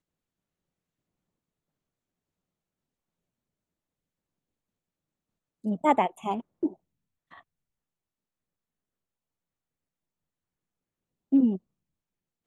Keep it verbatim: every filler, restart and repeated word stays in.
你大胆猜。嗯。